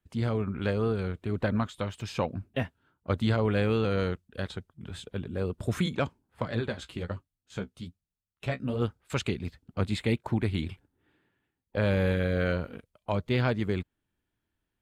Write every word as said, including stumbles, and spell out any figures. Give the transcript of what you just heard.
de har jo lavet, det er jo Danmarks største sogn. Ja. Og de har jo lavet, øh, altså, lavet profiler for alle deres kirker, så de kan noget forskelligt, og de skal ikke kunne det hele. Øh, og det har de vel